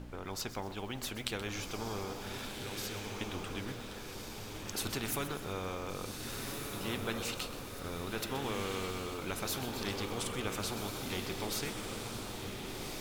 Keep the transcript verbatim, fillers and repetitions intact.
euh, lancé par Andy Robbins, celui qui avait justement euh, lancé Android au tout début. Ce téléphone, euh, il est magnifique. Euh, honnêtement, euh, la façon dont il a été construit, la façon dont il a été pensé,